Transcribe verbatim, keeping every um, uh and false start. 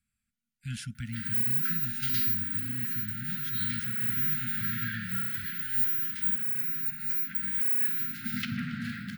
El superintendente decide que Mortadelo y Filemón serán los encargados de prohibir el invento.